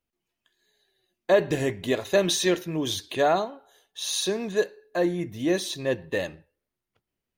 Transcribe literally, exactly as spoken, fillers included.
Ad d-heyyiɣ tamsirt n uzekka send ad yi-d-yas naddam.